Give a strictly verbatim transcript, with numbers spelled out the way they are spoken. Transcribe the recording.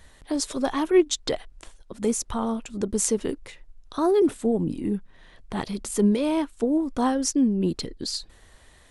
As for the average depth of this part of the Pacific, I'll inform you that it's a mere four thousand meters.